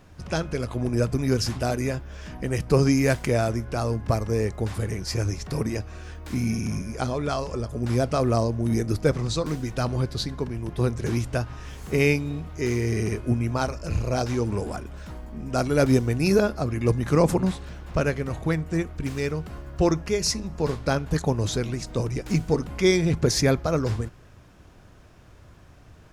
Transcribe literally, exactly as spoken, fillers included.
Bastante la comunidad universitaria en estos días, que ha dictado un par de conferencias de historia y han hablado, la comunidad ha hablado muy bien de usted, profesor. Lo invitamos a estos cinco minutos de entrevista en eh, Unimar Radio Global. Darle la bienvenida, abrir los micrófonos para que nos cuente primero por qué es importante conocer la historia y por qué en especial para los